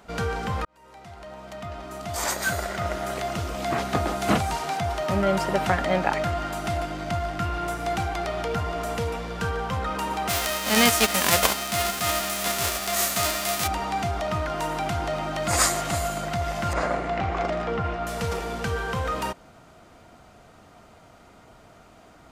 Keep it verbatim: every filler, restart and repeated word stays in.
And then to the front and back. And this you can eyeball.